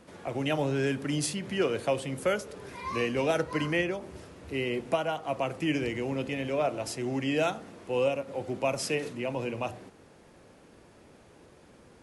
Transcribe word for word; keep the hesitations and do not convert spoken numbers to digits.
Acuñamos desde el principio de Housing First, del hogar primero, eh, para a partir de que uno tiene el hogar, la seguridad, poder ocuparse, digamos, de lo más